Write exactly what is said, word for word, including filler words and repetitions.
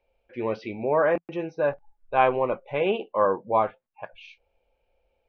If you want to see more engines that, that I want to paint or watch